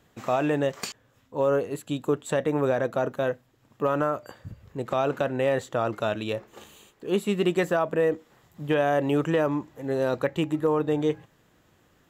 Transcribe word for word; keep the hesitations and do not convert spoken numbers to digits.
निकाल लेना है और इसकी कुछ सेटिंग वगैरह कर कर पुराना निकाल कर नया इंस्टॉल कर लिया है। तो इसी तरीके से आपने जो है न्यूक्लियम इकट्ठी की जोड़ देंगे